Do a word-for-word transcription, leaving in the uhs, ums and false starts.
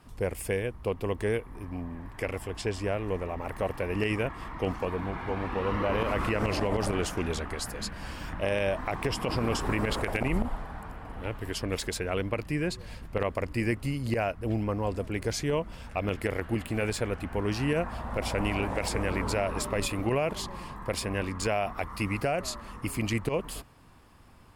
per fer tot el que, que reflexés ja lo de la marca Horta de Lleida, com, podem, com ho podem veure aquí amb els logos de les fulles aquestes. Eh, aquests són els primers que tenim, eh, perquè són els que senyalen partides, però a partir d'aquí hi ha un manual d'aplicació amb el que recull quina ha de ser la tipologia per senyalitzar espais singulars, per senyalitzar activitats i fins i tot